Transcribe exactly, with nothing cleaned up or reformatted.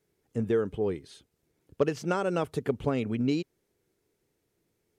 and their employees. But it's not enough to complain. We need